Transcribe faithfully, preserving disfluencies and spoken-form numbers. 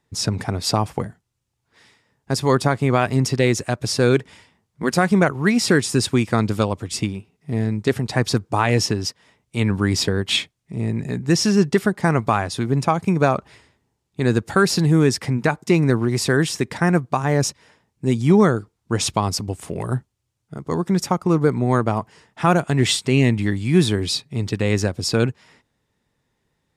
some kind of software. That's what we're talking about in today's episode. We're talking about research this week on Developer Tea and different types of biases in research. And this is a different kind of bias. We've been talking about, you know, the person who is conducting the research, the kind of bias that you are responsible for. Uh, but we're going to talk a little bit more about how to understand your users in today's episode.